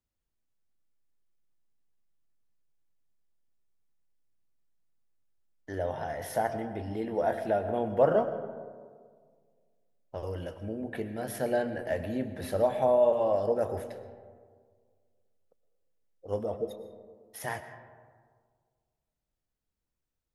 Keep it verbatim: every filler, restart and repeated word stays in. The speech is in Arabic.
لو ه- الساعة اتنين بالليل وأكل أجنبي من بره، أقول لك ممكن مثلا أجيب بصراحة ربع كفتة. ربع كفتة. الساعة